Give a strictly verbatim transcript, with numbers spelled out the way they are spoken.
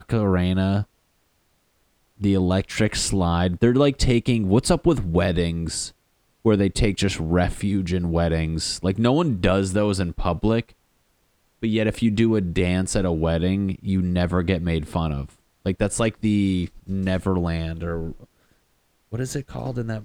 Macarena, the electric slide. They're like taking, what's up with weddings where they take just refuge in weddings? Like no one does those in public, but yet if you do a dance at a wedding, you never get made fun of. Like that's like the Neverland, or what is it called in that